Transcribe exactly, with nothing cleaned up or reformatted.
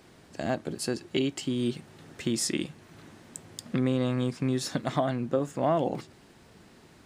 that, but it says A T P C, meaning you can use it on both models.